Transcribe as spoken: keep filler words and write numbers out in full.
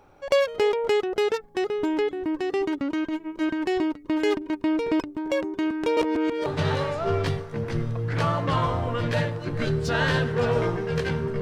Come on and let the good time roll.